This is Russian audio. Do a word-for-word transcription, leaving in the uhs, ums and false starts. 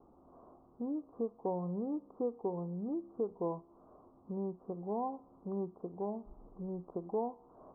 Ничего, ничего, ничего, ничего, ничего, ничего.